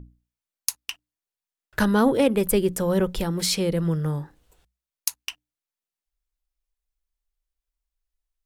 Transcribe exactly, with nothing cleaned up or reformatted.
Kamau endete gĩtowero kĩa mũcere mũno.